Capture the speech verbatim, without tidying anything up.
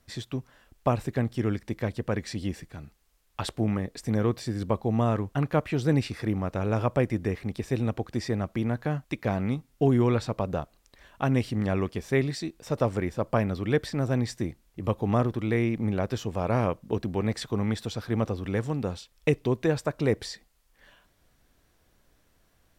του πάρθηκαν κυριολεκτικά και παρεξηγήθηκαν. Ας πούμε, στην ερώτηση της Μπακομάρου, αν κάποιος δεν έχει χρήματα αλλά αγαπάει την τέχνη και θέλει να αποκτήσει ένα πίνακα, τι κάνει, ο Ιόλας απαντά. Αν έχει μυαλό και θέληση, θα τα βρει, θα πάει να δουλέψει, να δανειστεί. Η Μπακομάρου του λέει: μιλάτε σοβαρά, ότι μπορεί να εξοικονομήσει τόσα χρήματα δουλεύοντας? Ε, τότε ας τα κλέψει.